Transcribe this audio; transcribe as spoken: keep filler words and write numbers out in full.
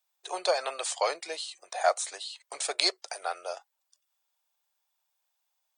untereinander freundlich und herzlich und vergebt einander.